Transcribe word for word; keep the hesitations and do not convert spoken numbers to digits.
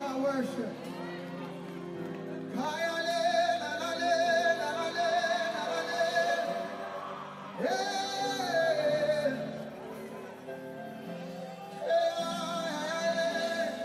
worship.